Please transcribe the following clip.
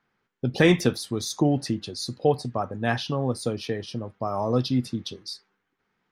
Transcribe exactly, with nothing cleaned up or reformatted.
The plaintiffs were school teachers supported by the National Association of Biology Teachers.